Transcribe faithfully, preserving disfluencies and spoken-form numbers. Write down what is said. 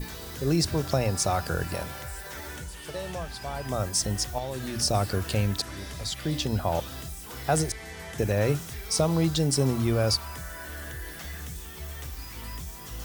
At least we're playing soccer again. Today marks five months since all youth soccer came to a screeching halt. As it's today, some regions in the U S